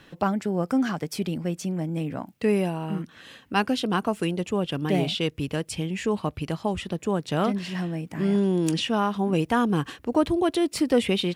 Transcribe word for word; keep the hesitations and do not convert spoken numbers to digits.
帮助我更好的去领会经文内容。对呀、啊嗯、马可是马可福音的作者嘛，也是彼得前书和彼得后书的作者，真的是很伟大呀。嗯，是啊，很伟大嘛。不过通过这次的学习